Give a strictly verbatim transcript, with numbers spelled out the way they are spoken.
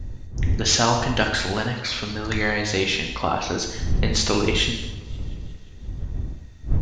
The cell conducts Linux familiarization classes installation.